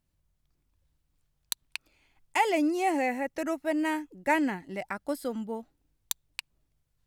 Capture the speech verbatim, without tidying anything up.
Ele nyiehe ɣetoɖoƒe na Ghana le Akosombo.